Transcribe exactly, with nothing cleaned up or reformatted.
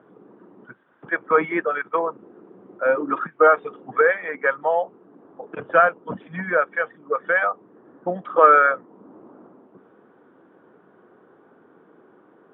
de se déployer dans les zones euh, où le Hezbollah se trouvait, et également pour que Tsahal continue à faire ce qu'il doit faire contre... Euh,